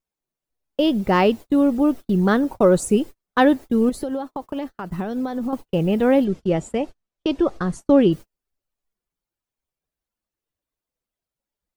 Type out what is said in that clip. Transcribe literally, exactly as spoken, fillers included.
এই গাইড ট্যুৰবোৰ কিমান খৰচী আৰু ট্যুৰ চলোৱাসকলে সাধাৰণ মানুহক কেনেদৰে লুটি আছে সেইটো আচৰিত।